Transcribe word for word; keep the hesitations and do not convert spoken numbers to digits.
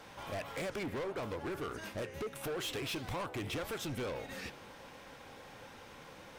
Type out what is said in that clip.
at Abbey Road on the River at Big Four Station Park in Jeffersonville.